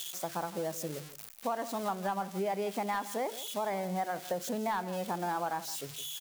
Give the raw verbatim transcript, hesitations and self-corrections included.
খারাপ হয়ে আসছিল। পরে শুনলাম যে আমার জিয়ারি এখানে আছে, পরে হেরাতে শুনে আমি এখানে আবার আসছি।